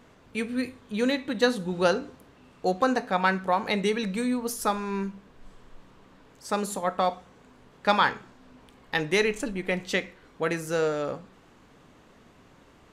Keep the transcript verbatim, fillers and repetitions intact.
you you need to just Google, open the command prompt, and they will give you some some sort of command, and there itself you can check what is the